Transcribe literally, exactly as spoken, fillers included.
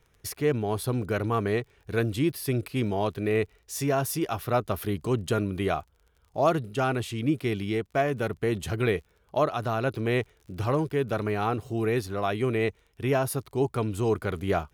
اس کے موسم گرما میں رنجیت سنگھ کی موت نے سیاسی افراتفری کو جنم دیا اور جانشینی کے لیے پے در پے جھگڑے اور عدالت میں دھڑوں کے درمیان خونریز لڑائیوں نے ریاست کو کمزور کر دیا۔